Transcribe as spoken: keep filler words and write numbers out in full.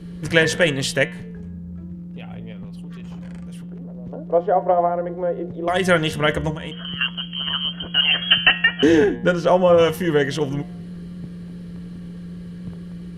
Een kleine spenen-stack. Ja, ik denk dat het goed is. Dat is maar als je afvraagt waarom ik mijn Elytra niet gebruik, ik heb nog maar één. Dat is allemaal uh, vuurwerkers op de...